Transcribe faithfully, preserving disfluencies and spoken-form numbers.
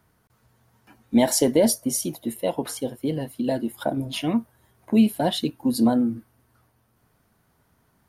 Mercedes décide de faire observer la villa de Framingen, puis va chez Guzmán.